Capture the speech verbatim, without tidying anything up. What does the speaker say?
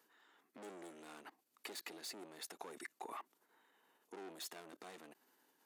Myllyllään keskellä siimeistä koivikkoa, ruumis täynnä päivän